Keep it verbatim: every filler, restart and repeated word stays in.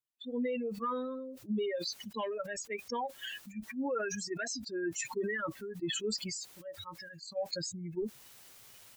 tourner le vin, mais euh, tout en le respectant. Du coup, euh, je sais pas si te, tu connais un peu des choses qui pourraient être intéressantes à ce niveau.